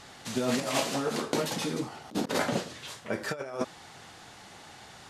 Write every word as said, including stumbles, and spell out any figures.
dug out wherever it went to. I cut out